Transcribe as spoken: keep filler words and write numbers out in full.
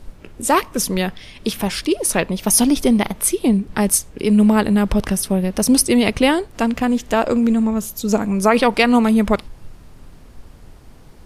sagt es mir. Ich verstehe es halt nicht. Was soll ich denn da erzählen als in, normal in einer Podcast-Folge? Das müsst ihr mir erklären, dann kann ich da irgendwie nochmal was zu sagen. Sage ich auch gerne nochmal hier im Podcast.